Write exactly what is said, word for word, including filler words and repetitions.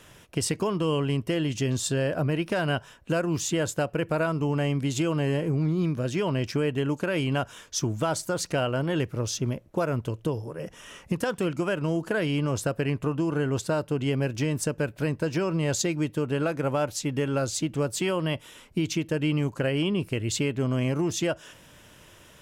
che secondo l'intelligence americana la Russia sta preparando una invasione, un'invasione cioè dell'Ucraina su vasta scala nelle prossime quarantotto ore. Intanto il governo ucraino sta per introdurre lo stato di emergenza per trenta giorni a seguito dell'aggravarsi della situazione. I cittadini ucraini che risiedono in Russia